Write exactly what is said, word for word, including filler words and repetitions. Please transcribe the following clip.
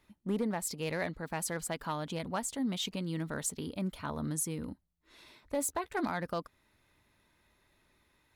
lead investigator and professor of psychology at Western Michigan University in Kalamazoo. The Spectrum article